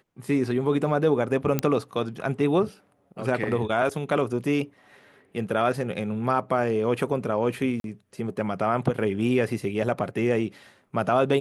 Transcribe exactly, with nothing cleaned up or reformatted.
Sí, soy un poquito más de jugar de pronto los C O D antiguos. O sea, cuando Ok. jugabas un Call of Duty y entrabas en, en un mapa de ocho contra ocho y si te mataban, pues revivías y seguías la partida y matabas